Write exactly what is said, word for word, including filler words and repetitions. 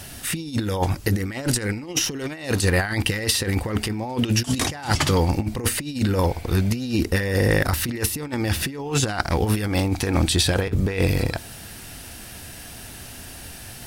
filo ed emergere, non solo emergere, anche essere in qualche modo giudicato un profilo di eh, affiliazione mafiosa, ovviamente non ci sarebbe